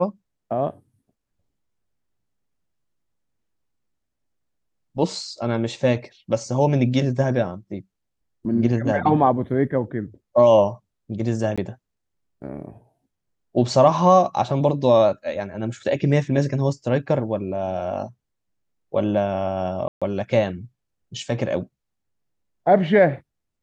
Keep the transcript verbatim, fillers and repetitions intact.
اه. بص انا مش فاكر، بس هو من الجيل الذهبي يا عم. من اللي الجيل كان الذهبي بيلعبوا ده. مع ابو تريكه وكده. اه، الجيل الذهبي ده. اه. وبصراحة عشان برضه يعني انا مش متأكد مية في المية اذا كان هو سترايكر ولا ولا ولا كام. مش فاكر قوي. قفشه.